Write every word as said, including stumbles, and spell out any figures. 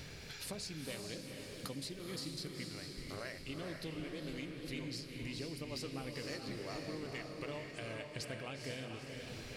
Facin veure com si no haguessin sentit res. Res. I no ho tornarem a dir fins dijous de la setmana que ve, ho prometem. Però eh, està clar que